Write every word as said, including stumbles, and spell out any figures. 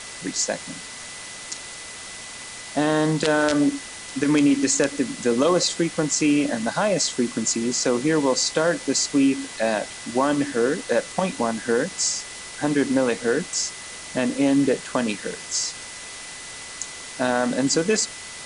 every second. And um, then we need to set the, the lowest frequency and the highest frequency. So here we'll start the sweep at one hertz, at zero point one hertz, one hundred millihertz, and end at twenty hertz. Um, and so this